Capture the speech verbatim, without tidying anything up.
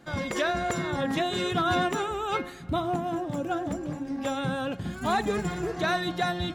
Gel ceylanım, maranım gel. Ay gülüm gel gel